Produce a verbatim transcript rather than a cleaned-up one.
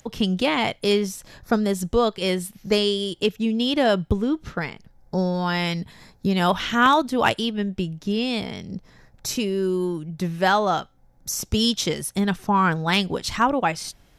can get is from this book is they, if you need a blueprint on, you know, how do I even begin to develop speeches in a foreign language? How do I